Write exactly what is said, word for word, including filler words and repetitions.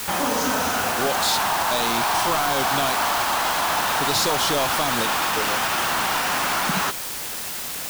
What a proud night for the Solskjaer family.